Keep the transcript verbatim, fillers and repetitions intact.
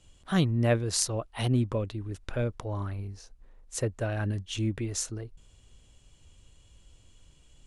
"I never saw anybody with purple eyes," said Diana dubiously.